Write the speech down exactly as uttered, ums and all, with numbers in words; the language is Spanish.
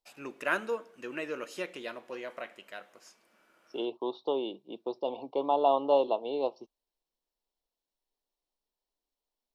lucrando de una ideología que ya no podía practicar, pues. Sí, justo, y, y pues también qué mala onda de la amiga, sí.